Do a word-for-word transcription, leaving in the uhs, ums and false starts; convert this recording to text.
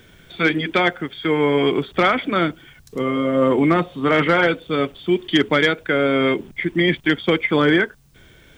Не так все страшно. У нас заражается в сутки порядка чуть меньше трехсот человек.